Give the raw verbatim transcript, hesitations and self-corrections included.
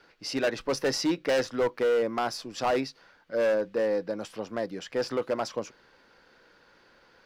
Y si la respuesta es sí, ¿qué es lo que más usáis eh, de, de nuestros medios? ¿Qué es lo que más consumís?